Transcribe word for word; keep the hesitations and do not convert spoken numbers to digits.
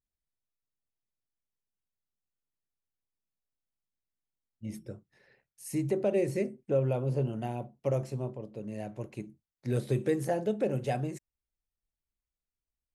Listo. Si te parece, lo hablamos en una próxima oportunidad porque lo estoy pensando, pero ya me